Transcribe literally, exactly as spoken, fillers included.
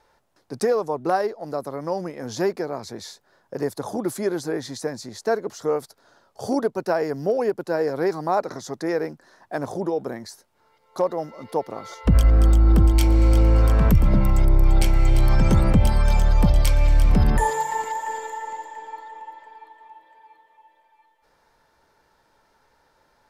De teler wordt blij omdat Ranomi een zeker ras is. Het heeft een goede virusresistentie, sterk op schurft, goede partijen, mooie partijen, regelmatige sortering en een goede opbrengst. Kortom, een topras.